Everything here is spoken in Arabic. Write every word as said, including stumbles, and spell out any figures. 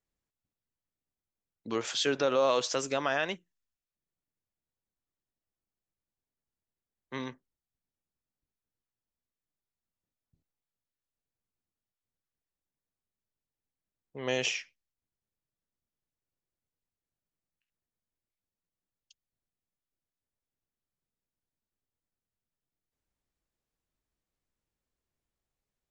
بروفيسور ده اللي هو استاذ جامعة يعني؟ امم. ماشي.